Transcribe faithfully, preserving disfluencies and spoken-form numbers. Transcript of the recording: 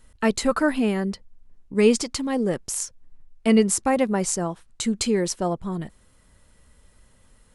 I took her hand, raised it to my lips, and in spite of myself, two tears fell upon it.